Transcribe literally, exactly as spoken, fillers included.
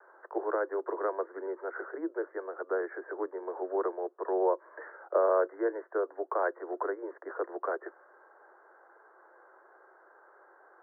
Кого радіо, програма «Звільніть наших рідних». Я нагадаю, що сьогодні ми говоримо про е, діяльність адвокатів, українських адвокатів.